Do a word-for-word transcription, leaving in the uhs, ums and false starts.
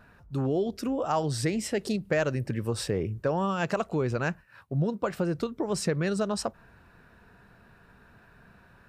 do outro a ausência que impera dentro de você. Então é aquela coisa, né? O mundo pode fazer tudo por você, menos a nossa...